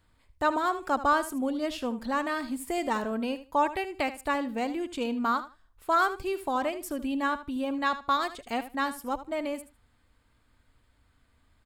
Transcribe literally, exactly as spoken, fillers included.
તમામ કપાસ મૂલ્ય શૃંખલાના હિસ્સેદારોને કોટન ટેક્સટાઇલ વેલ્યુ ચેઇનમાં ફાર્મથી ફોરેન સુધીના પીએમના પાંચ એફના સ્વપ્નને